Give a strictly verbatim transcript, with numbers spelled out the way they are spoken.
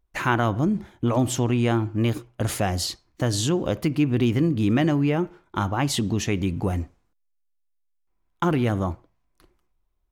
تحاربن العنصرية نيغ رفاز تزو أتقي بريدن جيمانوية أبعي سقو شيدي قوان. الرياضة